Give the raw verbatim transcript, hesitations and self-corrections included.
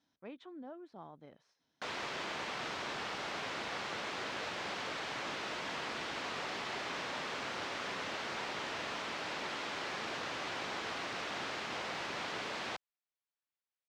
Rachel knows all this.